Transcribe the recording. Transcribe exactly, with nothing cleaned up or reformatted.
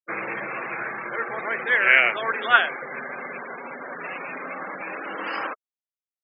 There's one right there. Yeah. It's already live.